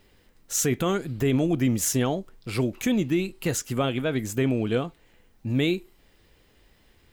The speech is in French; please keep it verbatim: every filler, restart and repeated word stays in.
C'est un démo d'émission. J'ai aucune idée qu'est-ce qui va arriver avec ce démo-là, mais